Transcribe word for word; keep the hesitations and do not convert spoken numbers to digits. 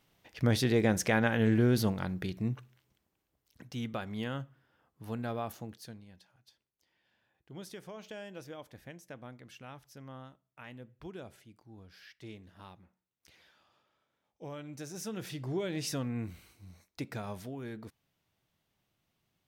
Ich möchte dir ganz gerne eine Lösung anbieten, die bei mir wunderbar funktioniert hat. Du musst dir vorstellen, dass wir auf der Fensterbank im Schlafzimmer eine Buddha-Figur stehen haben. Und das ist so eine Figur, nicht so ein dicker, wohl